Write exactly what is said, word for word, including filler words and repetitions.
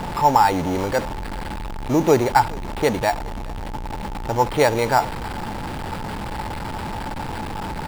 เข้ามาอยู่ดีมันก็รู้ตัวทีอ่ะเครียดอีกแล้วแต่พอเครียดนี้ก็